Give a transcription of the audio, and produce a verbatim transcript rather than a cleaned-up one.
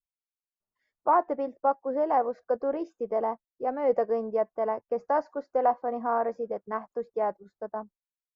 Vaatepilt pakkus elevust ka turistidele ja möödakõndijatele, kes taskust telefoni haarasid, et nähtust jäädvustada.